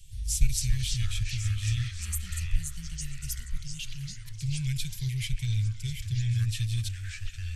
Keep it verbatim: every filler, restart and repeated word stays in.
Serce rośnie, jak się to widzi. Zastępca prezydenta Białegostoku Tomasz Klim. W tym momencie tworzą się talenty, w tym momencie dzieci